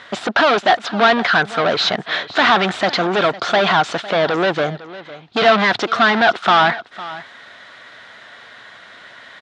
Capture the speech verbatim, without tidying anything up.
I suppose that's one consolation for having such a little playhouse affair to live in. You don't have to climb up far.